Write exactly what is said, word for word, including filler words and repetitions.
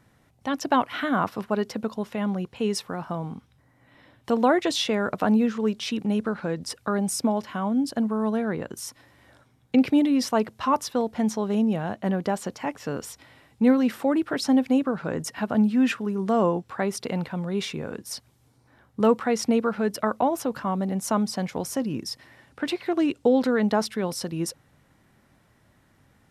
That's about half of what a typical family pays for a home. The largest share of unusually cheap neighborhoods are in small towns and rural areas. In communities like Pottsville, Pennsylvania, and Odessa, Texas, nearly forty percent of neighborhoods have unusually low price-to-income ratios. Low-priced neighborhoods are also common in some central cities, particularly older industrial cities.